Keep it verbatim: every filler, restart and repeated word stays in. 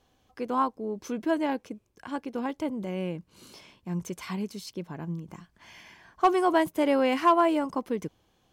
기도 하고 불편해하기도 할 텐데 양치 잘 해주시기 바랍니다. 허밍어반 스테레오의 하와이안 커플 듣고